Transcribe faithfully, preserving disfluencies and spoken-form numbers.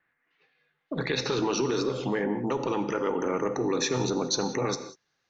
Aquestes mesures de foment no poden preveure repoblacions amb exemplars.